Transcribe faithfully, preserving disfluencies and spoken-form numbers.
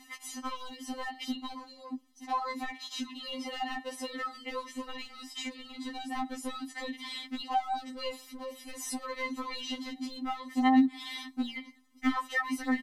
Episodes could be armed with, with this sort of information to debunk them. After I started